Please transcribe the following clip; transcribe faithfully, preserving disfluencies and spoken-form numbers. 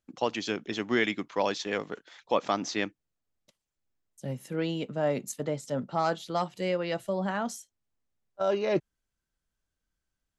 Podge is a, is a really good price here. I quite fancy him. So three votes for Distant. Podge, Lofty, were you a full house? Oh, uh, yeah.